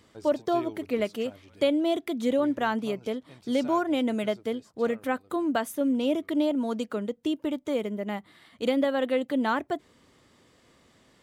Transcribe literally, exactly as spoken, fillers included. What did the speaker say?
பொர்த்தோவுக்கு கிழக்கே தென்மேற்கு ஜிரோன் பிராந்தியத்தில் லிபோர்ன் என்னுமிடத்தில் ஒரு ட்ரக்கும் பஸ்ஸும் நேருக்கு நேர் மோதிக்கொண்டு தீப்பிடித்து எரிந்தன. இறந்தவர்களுக்கு நாற்பத்தி